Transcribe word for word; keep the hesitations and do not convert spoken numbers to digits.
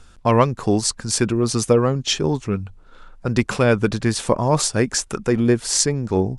Our uncles consider us as their own children, and declare that it is for our sakes that they live single